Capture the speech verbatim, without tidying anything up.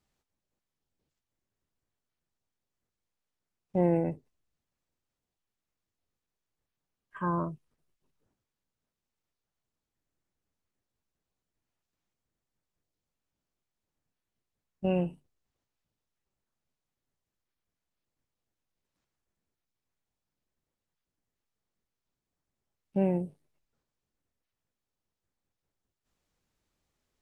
हम्म। हाँ। हम्म। हम्म।